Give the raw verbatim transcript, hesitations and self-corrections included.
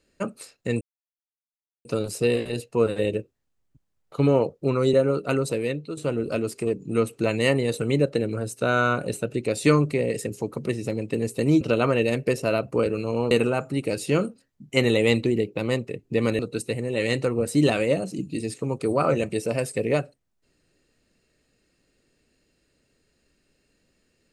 Entonces, poder como uno ir a, lo- a los eventos, a, lo- a los que los planean y eso, mira, tenemos esta, esta aplicación que se enfoca precisamente en este nicho. Otra la manera de empezar a poder uno ver la aplicación en el evento directamente, de manera que tú estés en el evento o algo así, la veas y tú dices como que wow, y la empiezas a descargar.